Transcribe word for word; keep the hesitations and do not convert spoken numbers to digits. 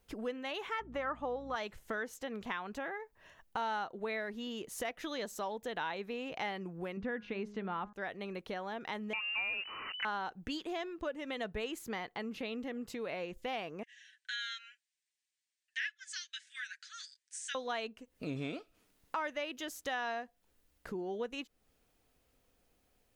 when they had their whole like first encounter uh where he sexually assaulted Ivy and Winter chased him off threatening to kill him and then uh beat him, put him in a basement and chained him to a thing, um that was all before the cult. So like mm-hmm. are they just uh cool with each